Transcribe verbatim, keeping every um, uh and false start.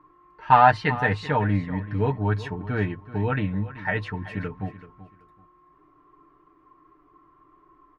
他现在效力于德国球队柏林排球俱乐部。